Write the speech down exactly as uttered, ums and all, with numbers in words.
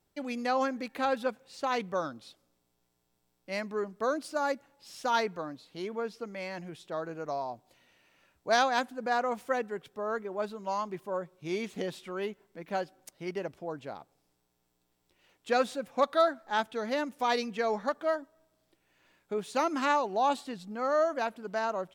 We know him because of sideburns. Andrew Burnside, sideburns. He was the man who started it all. Well, after the Battle of Fredericksburg, it wasn't long before he's history because he did a poor job. Joseph Hooker, after him, Fighting Joe Hooker, who somehow lost his nerve after the Battle of